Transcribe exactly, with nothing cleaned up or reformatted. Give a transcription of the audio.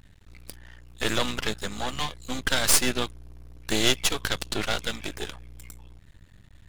El hombre de mono nunca ha sido de hecho capturado en vídeo.